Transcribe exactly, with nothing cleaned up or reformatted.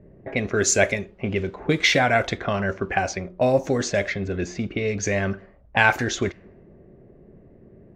back in for a second and give a quick shout out to Connor for passing all four sections of his C P A exam after switching